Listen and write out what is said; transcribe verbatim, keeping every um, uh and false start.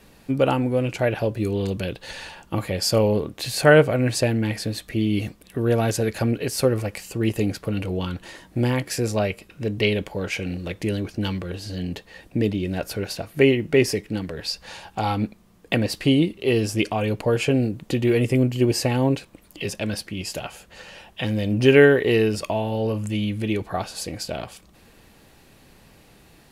but I'm going to try to help you a little bit. Okay, so to sort of understand Maximus P, realize that it comes, it's sort of like three things put into one. Max is like the data portion, like dealing with numbers and MIDI and that sort of stuff, very basic numbers. Um, M S P is the audio portion. To do anything to do with sound is M S P stuff. And then Jitter is all of the video processing stuff.